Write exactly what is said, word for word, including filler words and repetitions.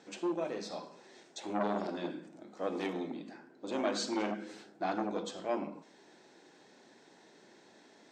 총괄해서 전공하는 그런 내용입니다. 어제 말씀을 나눈 것처럼